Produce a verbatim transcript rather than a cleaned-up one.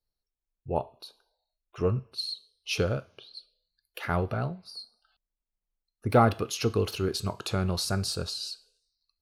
What? Grunts? Chirps? Cowbells? The guidebook struggled through its nocturnal census.